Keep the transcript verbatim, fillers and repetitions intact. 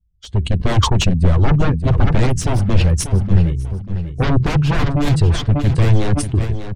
что Китай хочет диалога и пытается избежать столкновений. Он также отметил, что Китай не отступит.